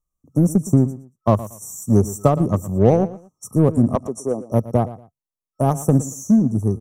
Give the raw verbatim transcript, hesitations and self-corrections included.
Institute of the Study of War skriver i en opdatering, at der er sandsynlighed